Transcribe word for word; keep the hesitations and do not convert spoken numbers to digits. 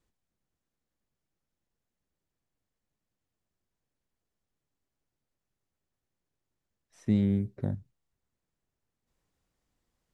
Sim, cara.